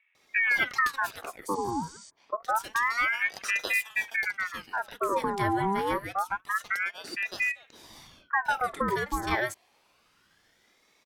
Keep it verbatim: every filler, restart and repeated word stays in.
Und da wollen wir ja mit. Du kommst ja aus